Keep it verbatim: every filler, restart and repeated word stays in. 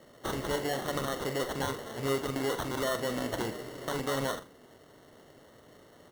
Thanks to everyone coming out to watch me. I know it's going to be watching live on YouTube. Thank you very much.